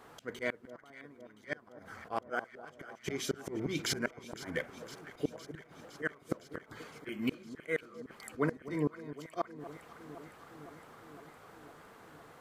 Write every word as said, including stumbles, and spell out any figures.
mechanic in Miami and Gamma. Uh, but I, I chased it for weeks and never signed it. It needs air. When everything runs up,